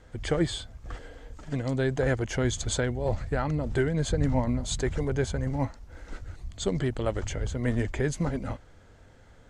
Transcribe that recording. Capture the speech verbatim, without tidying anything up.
a choice. You know, they, they have a choice to say, well, yeah, I'm not doing this anymore, I'm not sticking with this anymore. Some people have a choice. I mean, your kids might not.